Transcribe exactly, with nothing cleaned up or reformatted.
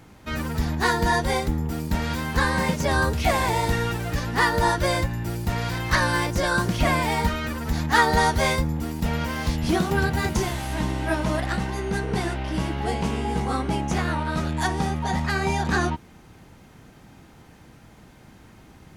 I love it, I don't care. I love it, I don't care. I love it. You're on a different road, I'm in the Milky Way. You want me down on earth, but I am up.